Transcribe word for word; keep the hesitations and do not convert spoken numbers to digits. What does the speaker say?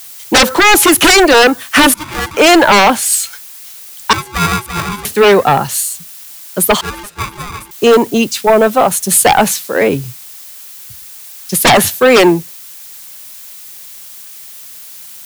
Now, of course, his kingdom has in us through us, as the in each one of us to set us free, to set us free and